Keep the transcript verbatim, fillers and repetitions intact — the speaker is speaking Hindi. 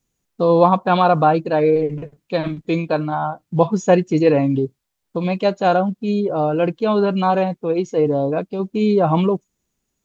तो वहां पे हमारा बाइक राइड, कैंपिंग करना, बहुत सारी चीजें रहेंगी। तो मैं क्या चाह रहा हूँ कि अ, लड़कियां उधर ना रहें तो यही सही रहेगा, क्योंकि हम लोग